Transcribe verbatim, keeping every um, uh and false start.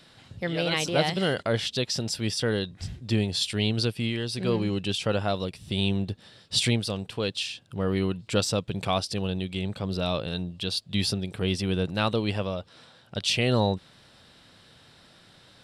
your yeah, main that's, idea. That's been our, our shtick since we started doing streams a few years ago. Mm-hmm. We would just try to have like themed streams on Twitch where we would dress up in costume when a new game comes out and just do something crazy with it. Now that we have a, a channel,